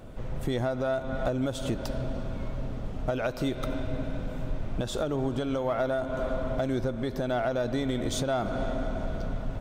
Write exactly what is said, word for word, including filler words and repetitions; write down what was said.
في هذا المسجد العتيق، نسأله جل وعلا أن يثبتنا على دين الإسلام